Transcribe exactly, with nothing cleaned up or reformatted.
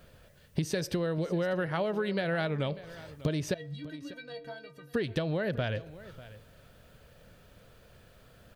He says to her, wh- wherever, however he met her, I don't know. But he said, you can live in that condo for free. Don't worry about it.